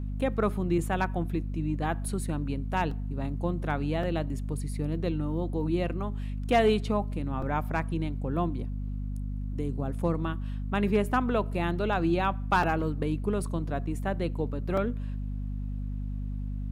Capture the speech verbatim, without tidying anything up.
que profundiza la conflictividad socioambiental y va en contravía de las disposiciones del nuevo gobierno, que ha dicho que no habrá fracking en Colombia. De igual forma, manifiestan bloqueando la vía para los vehículos contratistas de Ecopetrol